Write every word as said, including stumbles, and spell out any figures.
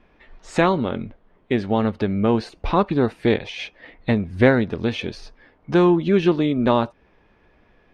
Salmon is one of the most popular fish and very delicious, though usually not